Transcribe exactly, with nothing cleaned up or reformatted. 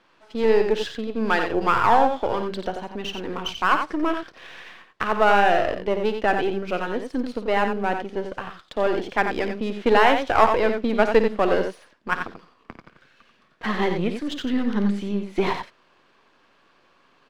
viel geschrieben, meine Oma auch, und das hat mir schon immer Spaß gemacht. Aber der Weg dann eben Journalistin zu werden, war dieses, ach toll, ich kann irgendwie vielleicht auch irgendwie was Sinnvolles machen. Parallel zum Studium haben Sie sehr